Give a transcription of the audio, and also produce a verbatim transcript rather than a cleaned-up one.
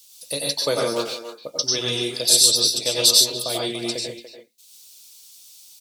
It's clever, but really this was the telescope I needed.